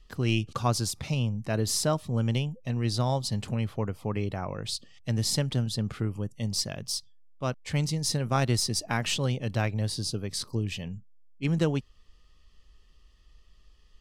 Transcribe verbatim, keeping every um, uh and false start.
causes pain that is self-limiting and resolves in twenty-four to forty-eight hours, and the symptoms improve with N SAIDs. But transient synovitis is actually a diagnosis of exclusion. Even though we